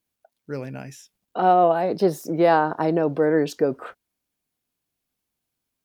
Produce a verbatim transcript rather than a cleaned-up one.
Really nice. Oh, I just yeah, I know birders go cr